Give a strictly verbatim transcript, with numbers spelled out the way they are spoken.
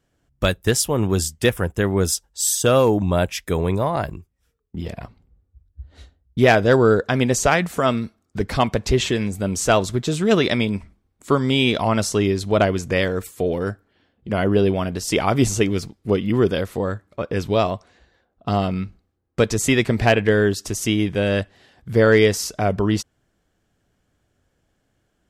But this one was different. There was so much going on. Yeah. Yeah, there were, I mean, aside from the competitions themselves, which is really, I mean, for me, honestly, is what I was there for. You know, I really wanted to see, obviously it was what you were there for as well. Um, but to see the competitors, to see the various uh, baristas,